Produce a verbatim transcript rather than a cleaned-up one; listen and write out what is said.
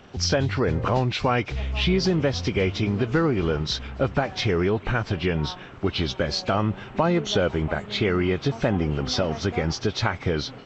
Center in Braunschweig, she is investigating the virulence of bacterial pathogens, which is best done by observing bacteria defending themselves against attackers.